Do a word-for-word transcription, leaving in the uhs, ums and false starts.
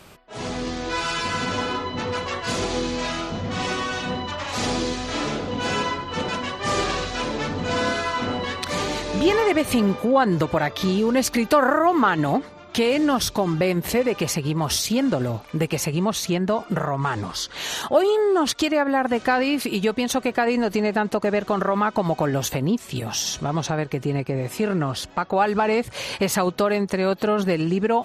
Viene de vez en cuando por aquí un escritor romano que nos convence de que seguimos siéndolo, de que seguimos siendo romanos. Hoy nos quiere hablar de Cádiz y yo pienso que Cádiz no tiene tanto que ver con Roma como con los fenicios. Vamos a ver qué tiene que decirnos. Paco Álvarez es autor, entre otros, del libro